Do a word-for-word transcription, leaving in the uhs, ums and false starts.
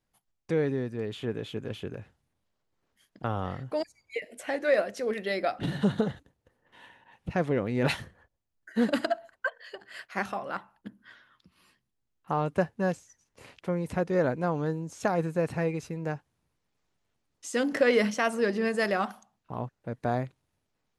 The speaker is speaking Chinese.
对对对，是的，是的，是的，啊，恭喜你猜对了，就是这个，太不容易了。还好啦。好的，那终于猜对了，那我们下一次再猜一个新的。行，可以，下次有机会再聊。好，拜拜。